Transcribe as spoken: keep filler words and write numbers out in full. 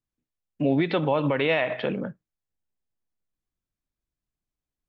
Movie तो बहुत बढ़िया है एक्चुअल में।